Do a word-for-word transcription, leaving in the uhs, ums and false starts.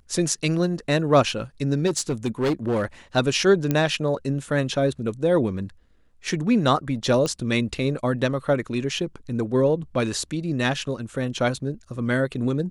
since England and Russia, in the midst of the Great War, have assured the national enfranchisement of their women, should we not be jealous to maintain our democratic leadership in the world by the speedy national enfranchisement of American women?